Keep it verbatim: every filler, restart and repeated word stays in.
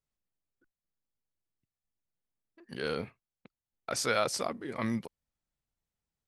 Yeah. I say I saw. I mean,